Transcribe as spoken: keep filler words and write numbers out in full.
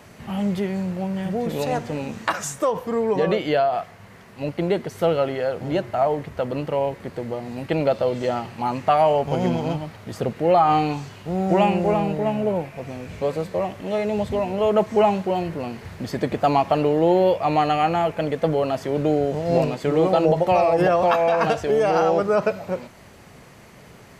Anjing, monyet. Buset. Astagfirullah. Jadi ya mungkin dia kesel kali ya. Dia tahu kita bentrok gitu bang. Mungkin nggak tahu dia mantau apa gimana. Disuruh pulang. Pulang, pulang, pulang lo. Gak usah sekolah. Enggak, ini mau sekolah. Enggak, udah pulang, pulang, pulang. Di situ kita makan dulu sama anak-anak. Kan kita bawa nasi uduk. Bawa nasi uduk kan bekal, bekal nasi uduk. Iya, betul.